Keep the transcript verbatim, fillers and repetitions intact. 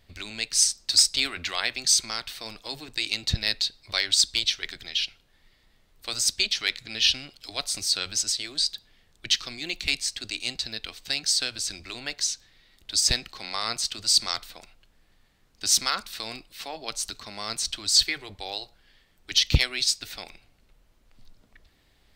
Bluemix to steer a driving smartphone over the internet via speech recognition. For the speech recognition, a Watson service is used, which communicates to the Internet of Things service in Bluemix to send commands to the smartphone. The smartphone forwards the commands to a Sphero ball, which carries the phone.